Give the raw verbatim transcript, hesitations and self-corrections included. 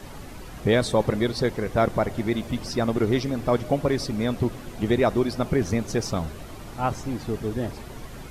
Peço ao primeiro secretário para que verifique se há número regimental de comparecimento de vereadores na presente sessão. Assim, senhor presidente.